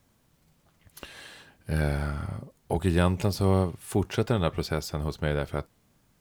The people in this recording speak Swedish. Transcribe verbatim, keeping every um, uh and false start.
Eh, och egentligen så fortsätter den här processen hos mig därför att